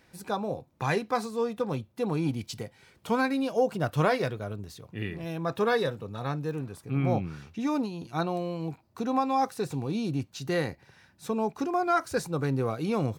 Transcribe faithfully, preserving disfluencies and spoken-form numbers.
しかもバイパス沿いとも言ってもいい立地で、隣に大きなトライアルがあるんですよ、えええーまあ、トライアルと並んでるんですけども、うん、非常に、あのー、車のアクセスもいい立地で、その車のアクセスの便ではイオン